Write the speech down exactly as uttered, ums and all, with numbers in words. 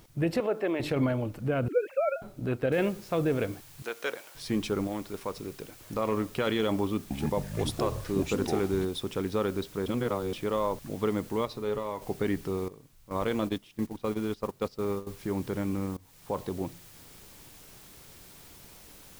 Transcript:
De ce vă teme cel mai mult? De adversar, de teren sau de vreme? De teren. Sincer, în momentul de față de teren. Dar chiar ieri am văzut ceva postat pe rețele de socializare despre genera și era o vreme ploioasă, dar era acoperită arena, deci din punctul de vedere s-ar putea să fie un teren foarte bun.